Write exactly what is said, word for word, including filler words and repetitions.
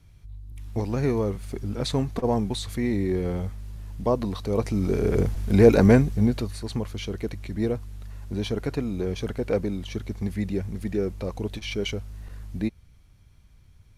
والله هو في الاسهم طبعا، بص في آه، بعض الاختيارات ال- اللي هي الامان ان انت تستثمر في الشركات الكبيره، زي شركات ال- شركات ابل، شركه نيفيديا نيفيديا بتاع كروت الشاشه دي.